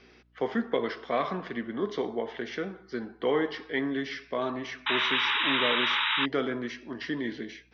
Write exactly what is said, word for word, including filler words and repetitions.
Verfügbare Sprachen für die Benutzeroberfläche sind Deutsch, Englisch, Spanisch, Russisch, Ungarisch, Niederländisch und Chinesisch.